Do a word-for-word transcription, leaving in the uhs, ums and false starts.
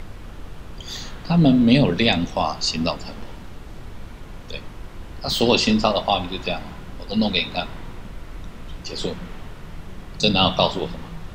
他们没有量化心脏参谋，对，他所有心脏的画面就这样，我都弄给你看，结束。这哪有告诉我什么？